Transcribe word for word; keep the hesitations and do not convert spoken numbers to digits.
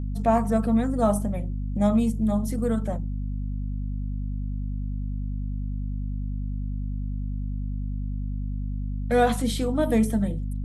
Parques é o que eu menos gosto também. Não me, não me segurou tanto. Eu assisti uma vez também.